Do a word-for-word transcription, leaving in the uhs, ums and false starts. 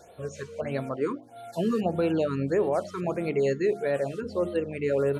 Set பண்ணிக்க முடியும். உங்கள் மொபைலில் வந்து வாட்ஸ்அப் மட்டும் கிடையாது, வேறு எந்த சோஷியல் மீடியாவில்